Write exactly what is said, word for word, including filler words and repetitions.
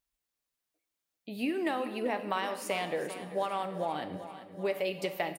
You know you have Miles Sanders one-on-one with a defensive